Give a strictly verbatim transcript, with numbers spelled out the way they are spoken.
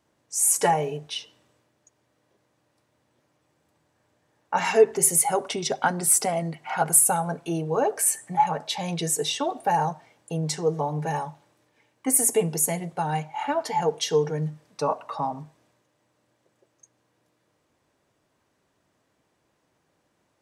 stage. I hope this has helped you to understand how the silent E works and how it changes a short vowel into a long vowel. This has been presented by how to help children dot com.